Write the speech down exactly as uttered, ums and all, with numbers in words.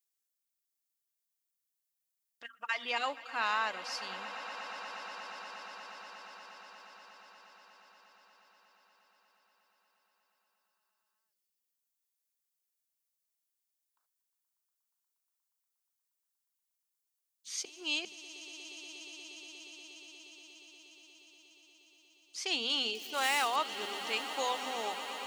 Pra avaliar o caro, sim. Sim, e sim, isso é óbvio, não tem como